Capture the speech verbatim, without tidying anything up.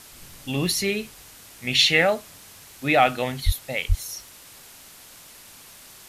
Lucy, Michelle, we are going to space.